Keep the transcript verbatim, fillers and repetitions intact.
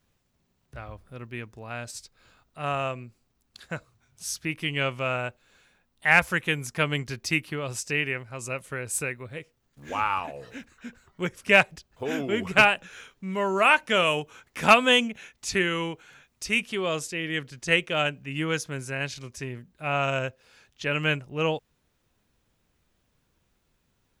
Oh, that'll be a blast. Um, speaking of uh, Africans coming to T Q L Stadium, how's that for a segue? Wow. We've got oh. we've got Morocco coming to T Q L Stadium to take on the U S men's national team. Uh, gentlemen, little